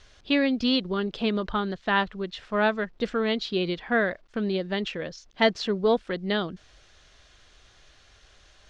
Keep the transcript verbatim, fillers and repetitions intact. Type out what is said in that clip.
Here indeed one came upon the fact which forever differentiated her from the adventuress, had Sir Wilfrid known.